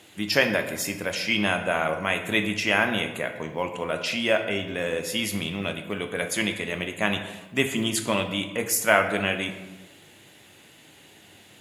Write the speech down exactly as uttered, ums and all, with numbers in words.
Vicenda che si trascina da ormai tredici anni e che ha coinvolto la C I A e il SISMI in una di quelle operazioni che gli americani definiscono di extraordinary